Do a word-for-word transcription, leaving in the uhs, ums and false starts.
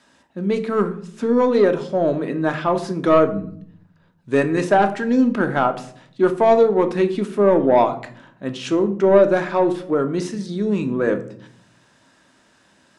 and make her thoroughly at home in the house and garden. Then this afternoon, perhaps, your father will take you for a walk and show Dora the house where Missus Ewing lived.